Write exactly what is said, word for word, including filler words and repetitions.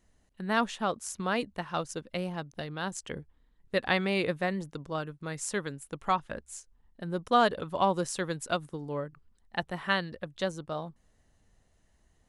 And thou shalt smite the house of Ahab thy master, that I may avenge the blood of my servants the prophets, and the blood of all the servants of the Lord, at the hand of Jezebel.